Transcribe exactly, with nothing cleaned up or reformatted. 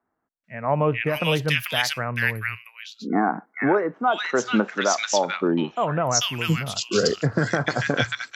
And almost and definitely, almost some, definitely background some background noises. noises. Yeah. Well, it's not, well, Christmas, it's not Christmas without Fall Breeze. Oh, no, absolutely not. Right.